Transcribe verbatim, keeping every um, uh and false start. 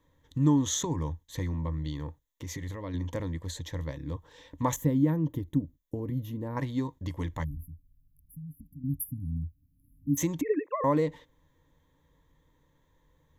non solo sei un bambino che si ritrova all'interno di questo cervello, ma sei anche tu originario di quel paese. Sentire le parole